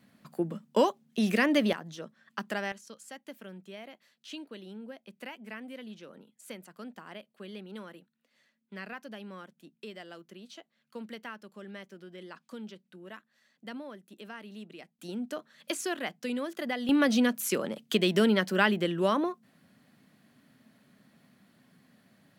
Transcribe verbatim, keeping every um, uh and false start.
o Il grande viaggio, attraverso sette frontiere, cinque lingue e tre grandi religioni, senza contare quelle minori. Narrato dai morti e dall'autrice, completato col metodo della congettura, da molti e vari libri a tinto e sorretto inoltre dall'immaginazione che dei doni naturali dell'uomo